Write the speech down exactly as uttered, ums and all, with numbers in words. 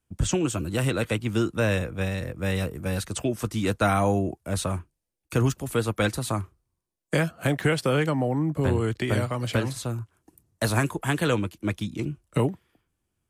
personligt sådan, at jeg heller ikke rigtig ved, hvad, hvad, hvad, jeg, hvad jeg skal tro, fordi at der er jo, altså... Kan du huske professor Balthasar? Ja, han kører stadig om morgenen på Bal- D R Ramachan. Altså, han, han kan lave magi, ikke? Jo.